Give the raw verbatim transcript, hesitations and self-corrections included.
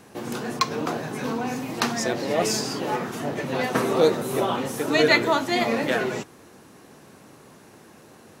Sample loss? Wait, I close it? Yeah.